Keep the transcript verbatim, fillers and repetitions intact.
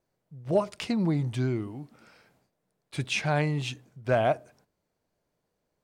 What can we do to change that